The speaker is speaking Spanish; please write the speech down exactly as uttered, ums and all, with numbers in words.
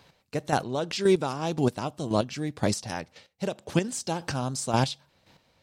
Get that luxury vibe without the luxury price tag. Hit up quince.com slash